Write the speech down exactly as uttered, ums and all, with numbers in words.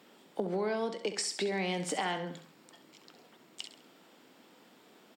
world experience and